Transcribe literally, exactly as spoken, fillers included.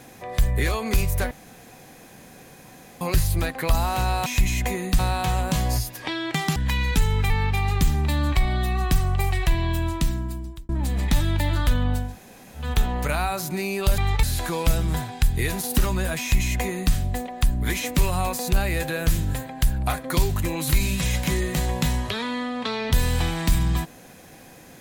Jo, mít tak mohli jsme klášky klást. Prázdný les kolem, jen stromy a šišky. Vyšplhal jsi na jeden a kouknul z výšky.